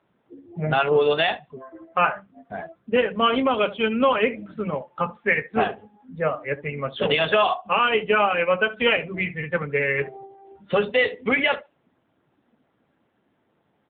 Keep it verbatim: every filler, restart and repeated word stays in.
なるほどね。はい。はい、で、まあ今が旬の X の覚醒数、はい、じゃあやってみましょう。やってみましょう。はい、じゃあ私が エフビースリーセブン です。そして ブイ アップ。